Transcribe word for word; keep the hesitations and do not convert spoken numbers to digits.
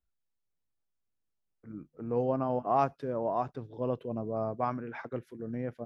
اللي هو انا وقعت وقعت في غلط وانا ب- بعمل الحاجه الفلانيه،